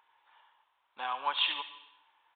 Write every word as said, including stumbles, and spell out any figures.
Now, once you